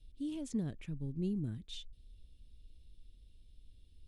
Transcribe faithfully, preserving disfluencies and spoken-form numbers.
He has not troubled me much.